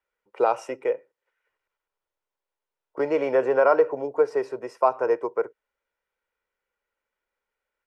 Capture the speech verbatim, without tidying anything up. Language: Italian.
classiche. Quindi in linea generale comunque sei soddisfatta del tuo percorso?